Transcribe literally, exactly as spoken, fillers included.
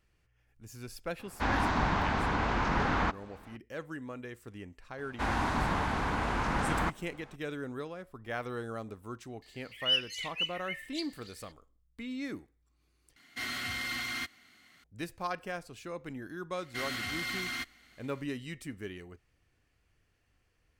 This is a special series of podcasts on the normal feed every Monday for the entirety of the year. Since we can't get together in real life, we're gathering around the virtual campfire to talk about our theme for the summer, B U. This podcast will show up in your earbuds or on your Bluetooth, and there'll be a YouTube video with